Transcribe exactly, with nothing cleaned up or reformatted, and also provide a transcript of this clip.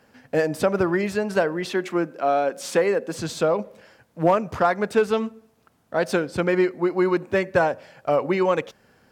And some of the reasons that research would uh, say that this is so, one, pragmatism, right? So, so maybe we, we would think that uh, we want to